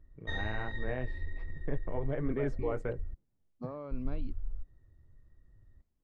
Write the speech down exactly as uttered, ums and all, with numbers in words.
ما ماشي. هو باين من اسمه اساسا. اه الميت.